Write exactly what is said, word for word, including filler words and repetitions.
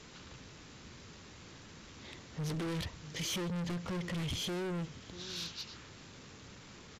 Сбер, ты сегодня такой красивый.